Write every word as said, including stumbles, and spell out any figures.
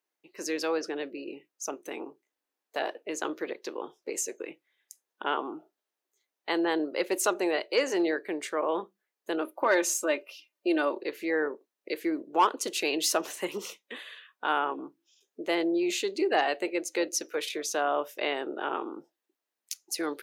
because there's always going to be something that is unpredictable, basically. Um, and then if it's something that is in your control, then of course, like, you know, if you're, if you want to change something, um, then you should do that. I think it's good to push yourself and, um, to